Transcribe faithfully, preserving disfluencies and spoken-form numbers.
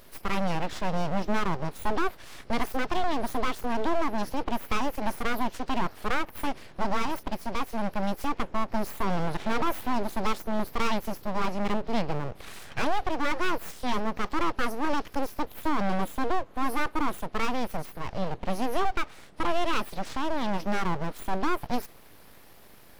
в стране решений международных судов, на рассмотрение Государственной Думы внесли представители сразу четырех фракций во главе с председателем Комитета по конституционному законодательству и государственному строительству Владимиром Плигиным. Они предлагают схему, которая позволит Конституционному суду по запросу правительства или президента проверять решения международных судов и